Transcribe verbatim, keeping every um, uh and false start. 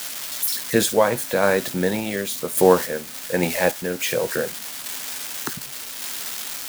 His wife died many years before him, and he had no children.